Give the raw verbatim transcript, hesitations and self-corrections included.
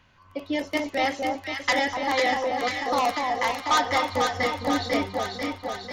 The king's mistress, Alice Harriers, was caught and condemned to execution.